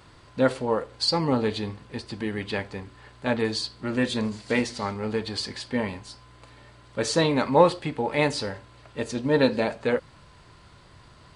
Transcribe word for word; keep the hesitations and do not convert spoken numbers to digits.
Therefore, some religion is to be rejected, that is, religion based on religious experience. By saying that most people answer, it's admitted that there